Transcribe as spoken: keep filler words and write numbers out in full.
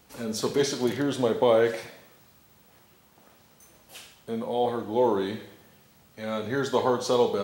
And so basically here's my bike in all her glory, and here's the hard saddlebag.